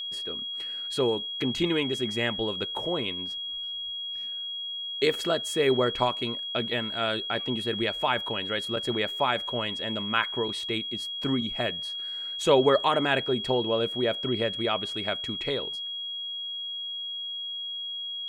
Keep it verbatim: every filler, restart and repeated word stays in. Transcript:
system. So continuing this example of the coins, if let's say we're talking again, uh, I think you said we have five coins, right? So let's say we have five coins and the macro state is three heads. So we're automatically told, well, if we have three heads, we obviously have two tails.